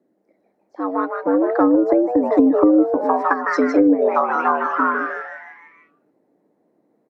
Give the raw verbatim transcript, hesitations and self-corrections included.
策劃本港精神健康服務發展未來路向。